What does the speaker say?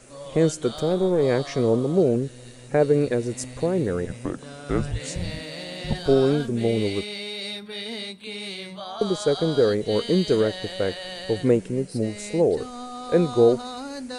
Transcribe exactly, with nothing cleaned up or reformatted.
hence the tidal reaction on the Moon having as its primary effect pulling the monolith. The secondary or indirect effect of making it move slower and go